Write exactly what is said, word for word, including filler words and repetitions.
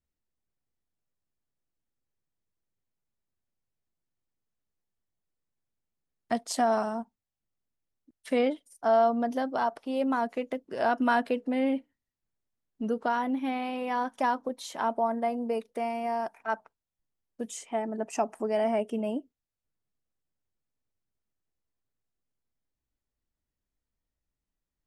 अच्छा। फिर अ, मतलब आपकी ये मार्केट, आप मार्केट में दुकान है या क्या, कुछ आप ऑनलाइन बेचते हैं या आप कुछ है, मतलब शॉप वगैरह है कि नहीं?